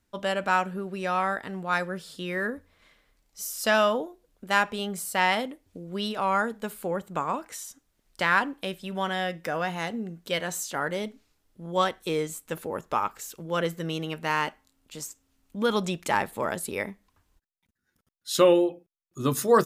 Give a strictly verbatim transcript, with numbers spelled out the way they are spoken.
little bit about who we are and why we're here. So that being said, we are the Fourth Box. Dad, if you want to go ahead and get us started, what is the Fourth Box? What is the meaning of that? Just a little deep dive for us here. So the Fourth